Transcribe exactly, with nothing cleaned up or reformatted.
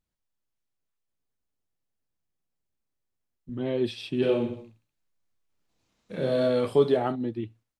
ماشي يلا. آه خد يا عم دي.